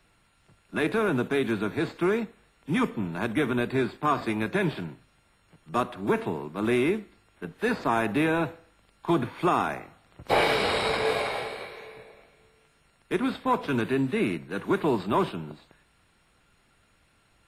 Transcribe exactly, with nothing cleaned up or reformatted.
Later in the pages of history, Newton had given it his passing attention. But Whittle believed that this idea could fly. It was fortunate indeed that Whittle's notions